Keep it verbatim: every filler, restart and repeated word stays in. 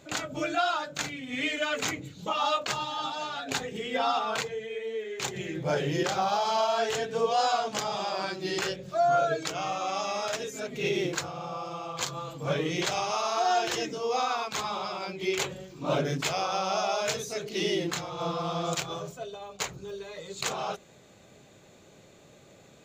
बुलाती रही बाबा नहीं आए, भैया ये दुआ मांगिए बरसाए सकीना, भैया ये दुआ मांगिए मर जाए सकीना। सलाम